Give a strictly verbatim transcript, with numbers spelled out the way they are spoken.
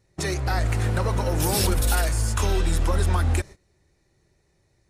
Now I gotta roll with ice. Cold, these brothers my